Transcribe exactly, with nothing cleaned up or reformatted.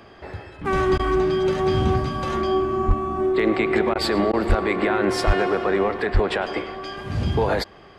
जिनकी कृपा से मूर्ता विज्ञान सागर में परिवर्तित हो जाती, वो है